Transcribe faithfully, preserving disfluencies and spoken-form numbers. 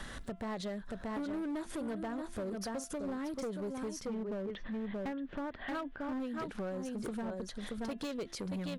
The badger, the badger, who knew nothing knew about nothing boats, about was delighted with his new boat, and thought how kind it was of the rabbit to give it to him.